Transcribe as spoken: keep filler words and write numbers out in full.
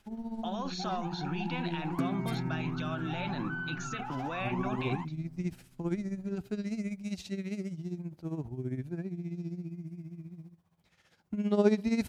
All songs written and composed by John Lennon, except where noted. De flyger flyger inte höjväg. Noi de